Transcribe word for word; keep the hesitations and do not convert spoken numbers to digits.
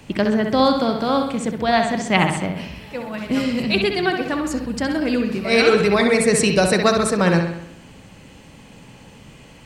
y cosas de todo, todo, todo que se pueda hacer, se hace. Qué bueno. Este tema que estamos escuchando es el último, ¿no? El último, es Necesito, hace cuatro semanas.